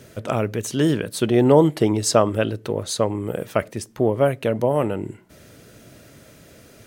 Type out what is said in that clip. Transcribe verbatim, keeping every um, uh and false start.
arbetslivet. Så det är någonting i samhället då som faktiskt påverkar barnen.